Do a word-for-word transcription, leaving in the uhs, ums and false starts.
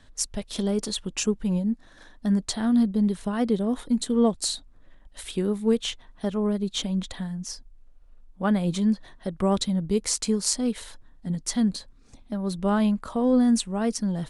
Speculators were trooping in, and the town had been divided off into lots, a few of which had already changed hands. One agent had brought in a big steel safe and a tent, and was buying coal lands right and left